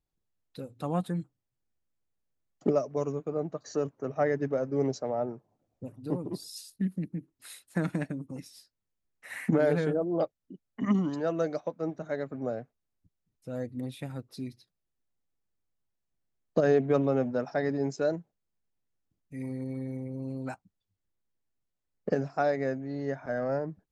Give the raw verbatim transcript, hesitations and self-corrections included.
ط- طماطم. لا برضو كده انت خسرت، الحاجة دي بقدونس يا معلم. بقدونس. تمام ماشي. ماشي غير. يلا. يلا اجي احط انت حاجة في دماغك. طيب ماشي حطيت. طيب يلا نبدأ. الحاجة دي إنسان؟ إيه لا. الحاجة دي حيوان؟